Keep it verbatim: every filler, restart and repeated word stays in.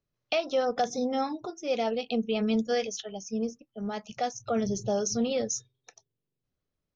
Ello ocasionó un considerable enfriamiento de las relaciones diplomáticas con los Estados Unidos.